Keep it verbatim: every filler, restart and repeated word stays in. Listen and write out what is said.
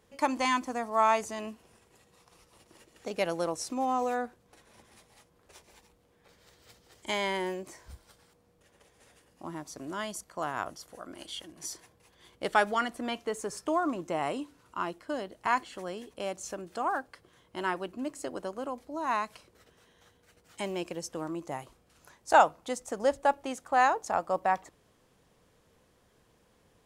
They come down to the horizon, they get a little smaller, and we'll have some nice clouds formations. If I wanted to make this a stormy day, I could actually add some dark, and I would mix it with a little black and make it a stormy day. So just to lift up these clouds, I'll go back to